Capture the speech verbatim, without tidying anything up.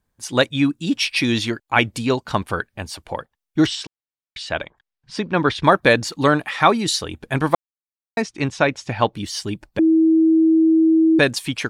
let you each choose your ideal comfort and support, your sleep setting. Sleep Number smart beds learn how you sleep and provide insights to help you sleep better. Beds feature